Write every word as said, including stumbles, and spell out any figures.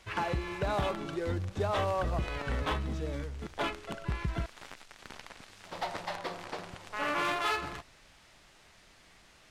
I love your daughter.